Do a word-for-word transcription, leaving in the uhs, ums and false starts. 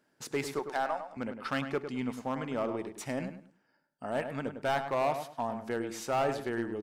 space fill panel. I'm going to crank up the uniformity all the way to ten. All right, I'm going to back off on vary size, vary